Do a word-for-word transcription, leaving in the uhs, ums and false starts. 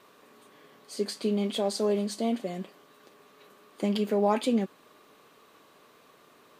sixteen inch oscillating stand fan. Thank you for watching.